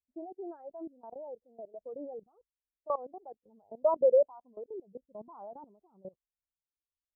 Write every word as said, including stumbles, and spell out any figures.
சின்ன சின்ன ஐட்டம்ஸ் நிறைய இருக்குங்க இதில், பொடிகள் தான். ஸோ வந்து பட் நம்ம எண்ட் ஆஃப் த டே பார்க்கும்போது இந்த டிஷ் ரொம்ப அழகாக நமக்கு அமையும்.